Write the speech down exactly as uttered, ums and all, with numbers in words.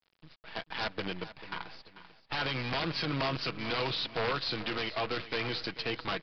ha happened in the past. Having months and months of no sports and doing other things to take my